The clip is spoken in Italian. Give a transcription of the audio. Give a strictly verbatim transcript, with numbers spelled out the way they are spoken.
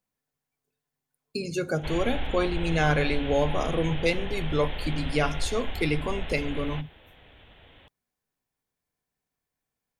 Il giocatore può eliminare le uova rompendo i blocchi di ghiaccio che le contengono.